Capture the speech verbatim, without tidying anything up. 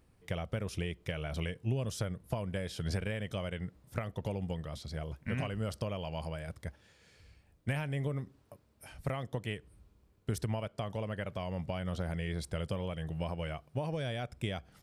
perusliikkeellä ja se oli luonut sen Foundationin, sen reenikaverin Franco Columbon kanssa siellä, mm. joka oli myös todella vahva jätkä. Nehän niin kuin Francokin pystyi mavettaan kolme kertaa oman painonsa ihan iisisti, oli todella niin kuin vahvoja, vahvoja jätkiä.